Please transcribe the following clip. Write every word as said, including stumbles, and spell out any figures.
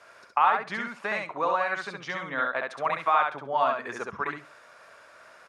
I do think Will Anderson Junior at twenty-five to one is a pretty